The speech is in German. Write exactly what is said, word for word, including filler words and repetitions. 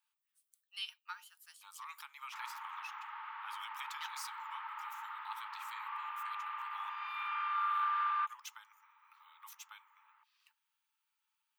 Nee, mach ich jetzt nicht. Ja, Sonnen kann niemand Schlechtes machen, das stimmt. Also Repretisch ist der Überbegriff für nachhaltig, fair, bio, Fairtrade, vegan, Blutspenden, äh, Luftspenden.